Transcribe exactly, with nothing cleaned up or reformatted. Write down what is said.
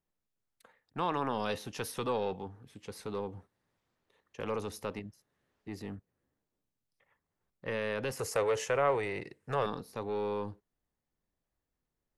No, no, no, è successo dopo, è successo dopo. Cioè loro sono stati... Sì, sì. E adesso sta con El Shaarawy, no, no, sta con...